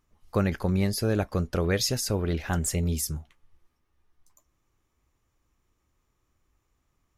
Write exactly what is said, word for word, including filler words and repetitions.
con el comienzo de la controversia sobre el jansenismo.